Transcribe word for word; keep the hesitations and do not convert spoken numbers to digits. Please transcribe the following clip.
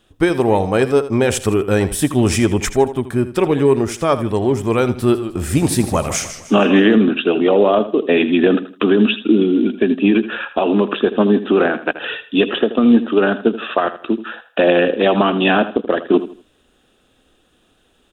Pedro Almeida, mestre em Psicologia do Desporto, que trabalhou no Estádio da Luz durante vinte e cinco anos. Nós vivemos ali ao lado, é evidente que podemos uh, sentir alguma percepção de insegurança. E a percepção de insegurança, de facto, é, é uma ameaça para aquilo